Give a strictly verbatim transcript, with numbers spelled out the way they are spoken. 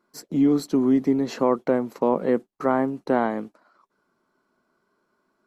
It was used within a short time for a prime time.